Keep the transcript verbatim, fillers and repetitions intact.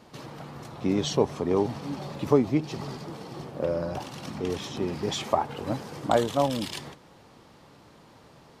que sofreu, que foi vítima é, desse, desse fato, né? Mas não...